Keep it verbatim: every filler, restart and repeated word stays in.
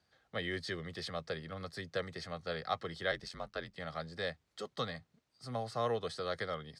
まあ、YouTube 見てしまったり、いろんな Twitter 見てしまったり、アプリ開いてしまったりっていうような感じで、ちょっとね、スマホ触ろうとしただけなのに、